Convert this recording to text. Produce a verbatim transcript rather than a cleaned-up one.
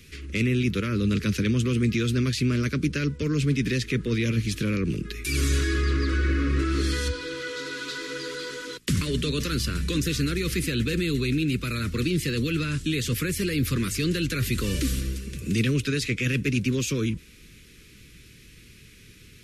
En el litoral, donde alcanzaremos los veintidós de máxima en la capital por los veintitrés que podía registrar Almonte. Autocotransa, concesionario oficial B M W y Mini para la provincia de Huelva, les ofrece la información del tráfico. Dirán ustedes que qué repetitivo soy,